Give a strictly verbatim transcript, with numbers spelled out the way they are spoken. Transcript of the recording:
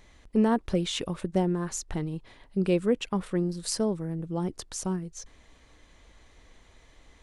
In that place she offered their mass penny, and gave rich offerings of silver and of lights besides.